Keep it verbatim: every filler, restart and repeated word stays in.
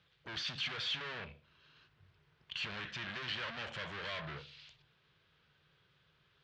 aux situations qui ont été légèrement favorables